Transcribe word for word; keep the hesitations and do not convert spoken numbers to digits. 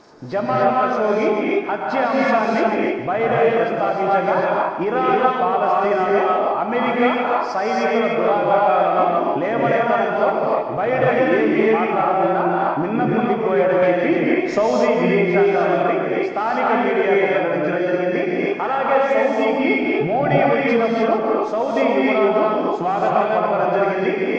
జమాల్ ఖషోగి హత్య అంశాన్ని బహిరంగ ప్రస్తావించగా ఇరాన్ పాలస్తీనాలో అమెరికా సైనికుల దురాఘాతాలను లేవనెత్తడంతో బైడెన్ ఏమీ మాట్లాడకుండా మిన్నకుండిపోయాడని చెప్పి సౌదీ విదేశాంగ మంత్రి స్థానిక మీడియాకు వెల్లడించడం జరిగింది. అలాగే సౌదీకి మోడీ వచ్చినప్పుడు సౌదీ యువరాజు స్వాగతం పలకడం జరిగింది.